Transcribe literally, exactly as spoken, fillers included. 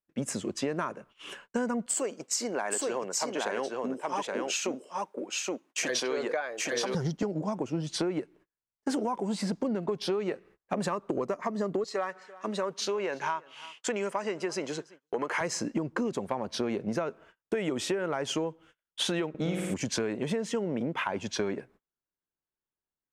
彼此所接纳的。但是当罪一进来了之后呢，他们就想用之后呢，他们就想用无花果树去遮掩，去他们想去用无花果树去遮掩，但是无花果树其实不能够遮掩。他们想要躲的，他们想躲起来，他们想要遮掩它，所以你会发现一件事情，就是我们开始用各种方法遮掩。你知道，对有些人来说是用衣服去遮掩，有些人是用名牌去遮掩。